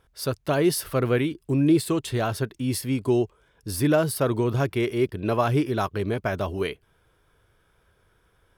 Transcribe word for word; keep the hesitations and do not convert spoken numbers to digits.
ستایس فروری انیس سو چھیاسٹھ عیسوی کو ضلع سرگودھا کے ایک نواحی علاقے میں پیدا ہوئے.